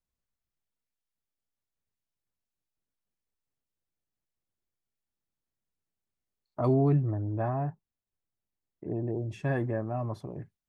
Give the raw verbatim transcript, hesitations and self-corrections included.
أول من دعا لإنشاء جامعة مصرية.